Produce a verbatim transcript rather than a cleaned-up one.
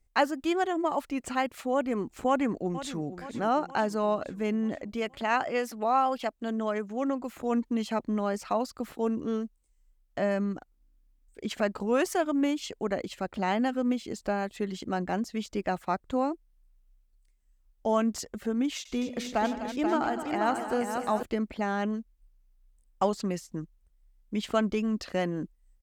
Also gehen wir doch mal auf die Zeit vor dem, vor dem Umzug. Umzug, ne? Also wenn dir klar ist, wow, ich habe eine neue Wohnung gefunden, ich habe ein neues Haus gefunden, ähm, ich vergrößere mich oder ich verkleinere mich, ist da natürlich immer ein ganz wichtiger Faktor. Und für mich ste- stand immer als erstes auf dem Plan, ausmisten, mich von Dingen trennen.